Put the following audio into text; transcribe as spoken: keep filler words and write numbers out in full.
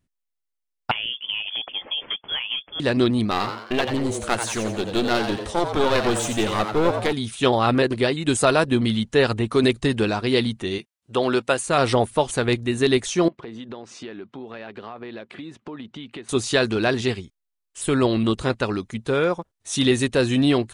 L'anonymat, l'administration de Donald Trump aurait reçu des rapports qualifiant Ahmed Gaïd de salade militaire déconnecté de la réalité, dont le passage en force avec des élections présidentielles pourrait aggraver la crise politique et sociale de l'Algérie. Selon notre interlocuteur, si les États-Unis ont